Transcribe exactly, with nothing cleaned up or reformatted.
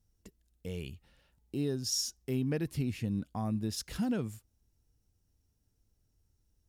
A is a meditation on this kind of